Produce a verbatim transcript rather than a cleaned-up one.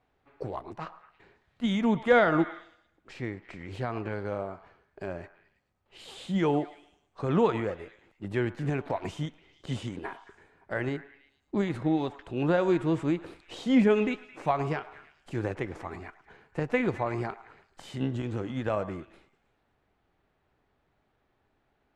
广大。第一路、第二路是指向这个呃西欧和洛越的，也就是今天的广西及其以南。而呢，魏图统帅魏图属于西征的方向，就在这个方向。在这个方向，秦军所遇到的